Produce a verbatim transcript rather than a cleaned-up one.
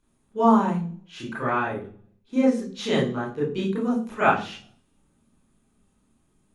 "Why," she cried, "he has a chin like the beak of a thrush."